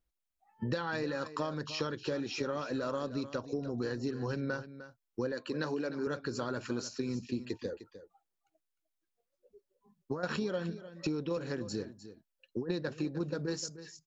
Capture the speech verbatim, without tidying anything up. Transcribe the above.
دعا إلى إقامة شركة لشراء الأراضي تقوم بهذه المهمة، ولكنه لم يركز على فلسطين في كتابه. وأخيرا تيودور هيرتزل ولد في بودابست